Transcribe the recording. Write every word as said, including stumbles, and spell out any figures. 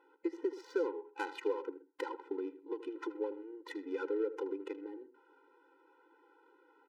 Is this so? Asked Robin, doubtfully, looking from one to the other of the Lincoln men.